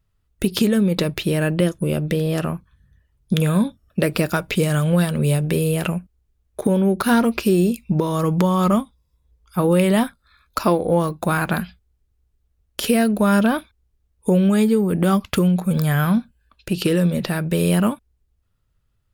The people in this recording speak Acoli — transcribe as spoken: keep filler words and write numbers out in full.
pi kilomita pyera dek wiya abiro nyo dakika pyera angwen wiya abiro kun ukato ki Boroboro, Awela ka u Agwara. Ki Agwara ungweco udok tung Kunyao pi kilomita abiro